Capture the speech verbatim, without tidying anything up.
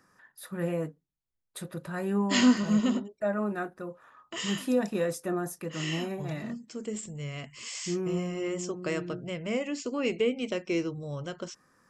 それ、ちょっと対応大変だろうなと、もうヒヤヒヤしてますけどね。本当ですね。うーえー、そっか、やっぱん。ね、メールすごい便利だけれども、なんか